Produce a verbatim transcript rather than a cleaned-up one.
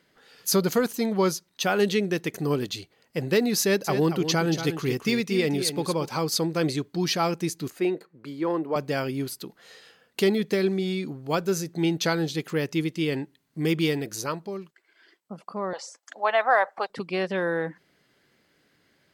So the first thing was challenging the technology. And then you said, I want to challenge the creativity, and you spoke about how sometimes you push artists to think beyond what they are used to. Can you tell me, what does it mean, challenge the creativity, and maybe an example? Of course. Whenever I put together